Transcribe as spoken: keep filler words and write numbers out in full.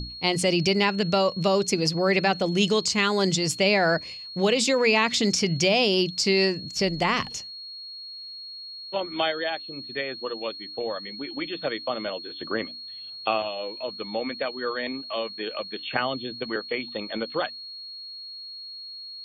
and said he didn't have the bo- votes. He was worried about the legal challenges there. What is your reaction today to to that? Well, my reaction today is what it was before. I mean, we, we just have a fundamental disagreement uh, of the moment that we are in, of the of the challenges that we are facing, and the threat.